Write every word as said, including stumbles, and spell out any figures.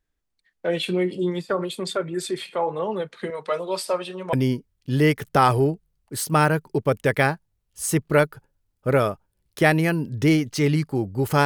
A gente não inicialmente não sabia se ia ficar ou não, né, porque meu pai não gostava de animal. अनि lake ताहो, स्मारक उपत्यका, सिप्रक र canyon day चेलीको गुफा